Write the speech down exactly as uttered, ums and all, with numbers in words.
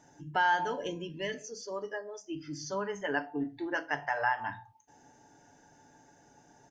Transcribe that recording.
participado en diversos órganos difusores de la cultura catalana.